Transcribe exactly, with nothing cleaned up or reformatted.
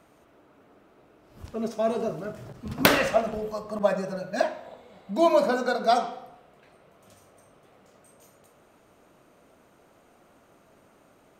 तने सारे घर में मेरे साथ तो करवा दिया तने हैं गुम खर्च कर गा